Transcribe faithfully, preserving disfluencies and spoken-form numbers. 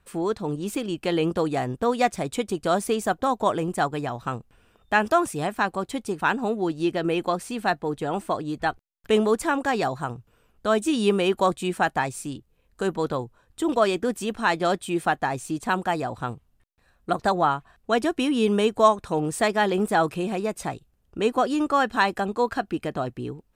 府同以色列嘅領導人都一齊出席咗四十多國領袖嘅遊行。但當時喺法國出席反恐會議嘅美國司法部長霍爾特並冇參加遊行，代之以美國駐法大使。據報道，中國亦都指派咗駐法大使參加遊行。洛特話，為咗表現美國同世界領袖企喺一齊，美國應該派更高級別嘅代表。